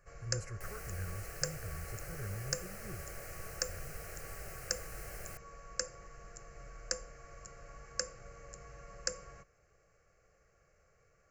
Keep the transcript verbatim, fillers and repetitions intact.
and Mister Tortenhouse ten times a better man than you.